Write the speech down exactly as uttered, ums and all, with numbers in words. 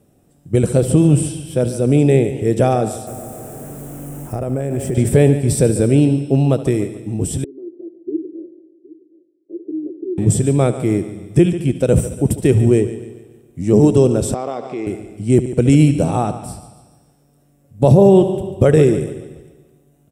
बिलखसूस सरज़मीन हिजाज हरमैन शरीफैन की सरज़मीन उम्मत मुस्लिमा मुस्लिमा के दिल की तरफ उठते हुए यहूद व नसारा के ये पलीद हाथ बहुत बड़े